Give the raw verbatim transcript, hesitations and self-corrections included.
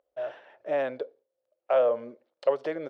Yeah. And um, I was dating